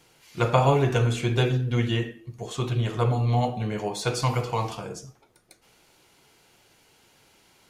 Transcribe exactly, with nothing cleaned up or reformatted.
La parole est à Monsieur David Douillet, pour soutenir l'amendement numéro sept cent quatre-vingt-treize.